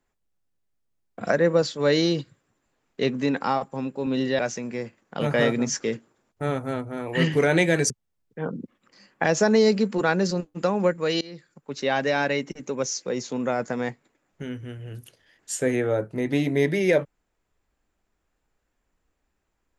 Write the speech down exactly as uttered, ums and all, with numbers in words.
अरे बस वही, एक दिन आप हमको मिल जाएगा सिंह के, हाँ अलका हाँ हाँ। याग्निक के। हाँ हाँ हाँ, वो पुराने गाने सुन। ऐसा नहीं है कि पुराने सुनता हूँ, बट वही कुछ यादें आ रही थी तो बस वही सुन रहा था मैं। हम्म हम्म हम्म। सही बात, मे बी मे बी अब